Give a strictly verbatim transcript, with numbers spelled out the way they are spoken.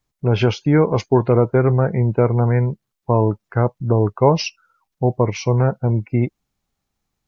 La gestió es portarà a terme internament pel cap del cos o persona amb qui